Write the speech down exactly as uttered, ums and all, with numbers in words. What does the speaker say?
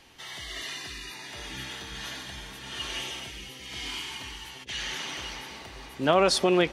Notice when we